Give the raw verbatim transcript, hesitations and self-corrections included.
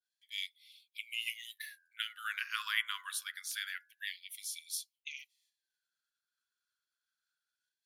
a New York number and an L A number so they can say they have three offices. Yeah.